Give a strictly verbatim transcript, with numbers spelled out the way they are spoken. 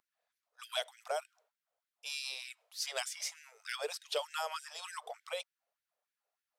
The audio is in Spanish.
lo voy a comprar. Y sin así, sin haber escuchado nada más del libro, lo compré.